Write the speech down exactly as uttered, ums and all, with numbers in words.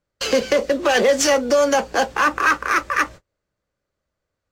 Parece a dona.